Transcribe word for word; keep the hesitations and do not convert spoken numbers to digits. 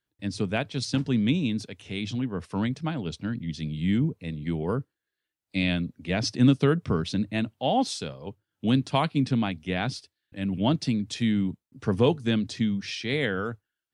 And so that just simply means occasionally referring to my listener using you and your and guest in the third person. And also when talking to my guest and wanting to provoke them to share